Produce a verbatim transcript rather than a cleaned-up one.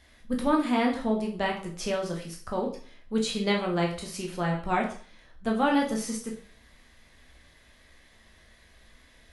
With one hand holding back the tails of his coat, which he never liked to see fly apart, the varlet assisted